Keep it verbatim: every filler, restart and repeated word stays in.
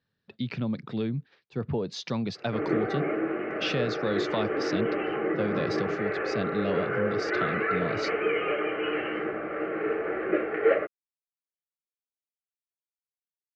economic gloom to report its strongest ever quarter. Shares rose five percent, though they are still forty percent lower than this time last year.